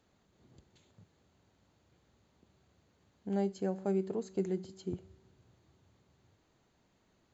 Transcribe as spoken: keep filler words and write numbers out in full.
найти алфавит русский для детей